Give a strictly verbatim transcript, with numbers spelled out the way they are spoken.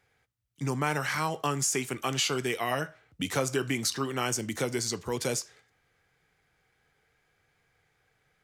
no matter how unsafe and unsure they are, because they're being scrutinized and because this is a protest,